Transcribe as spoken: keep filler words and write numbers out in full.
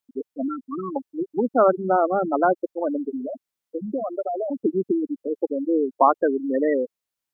புதுசா வந்தாவா நல்லா இருக்கும் என்னன்னு தெரியல. கொஞ்சம் வந்ததால செய்தி செய்தி பேசுறது வந்து பார்க்க விரும்பலே